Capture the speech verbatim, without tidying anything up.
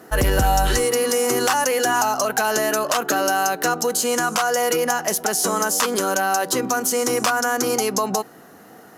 Lirili, larila, orcalero, orcala, cappuccina, ballerina, espressona, signora, cimpanzini, bananini, bonbon.